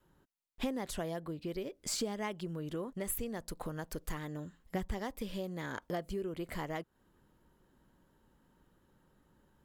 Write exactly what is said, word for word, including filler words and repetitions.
Hena triangle igĩrĩ cia rangi mũirũ na cina tũkona tũtano. Gatagati hena gathiũrũrĩ ka rangi